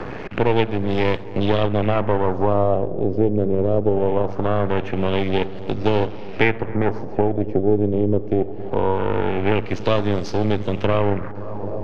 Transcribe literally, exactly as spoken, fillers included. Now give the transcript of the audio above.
проведення javna nabava za zemljanje radova, ja se nadam da ćemo do petog mjeseca iduće godine imati veliki stadion sa umjetnom travom